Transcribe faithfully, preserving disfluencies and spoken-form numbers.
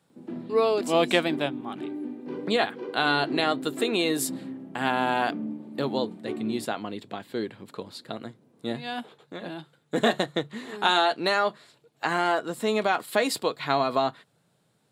Royalties. Well, giving them money. Yeah. Uh, now, the thing is, uh, well, they can use that money to buy food, of course, can't they? Yeah. Yeah. Yeah. yeah. uh, now, uh, the thing about Facebook, however,